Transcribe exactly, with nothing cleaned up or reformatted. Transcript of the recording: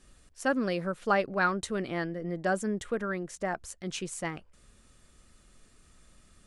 Suddenly, her flight wound to an end in a dozen twittering steps, and she sank.